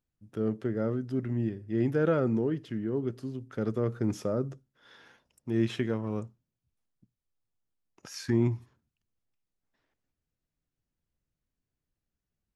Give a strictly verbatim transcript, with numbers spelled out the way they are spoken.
Então eu pegava e dormia. E ainda era à noite o yoga, tudo, o cara tava cansado. E aí chegava lá. Sim,